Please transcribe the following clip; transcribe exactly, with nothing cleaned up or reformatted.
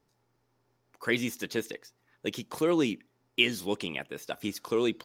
crazy statistics. Like, he clearly is looking at this stuff. He's clearly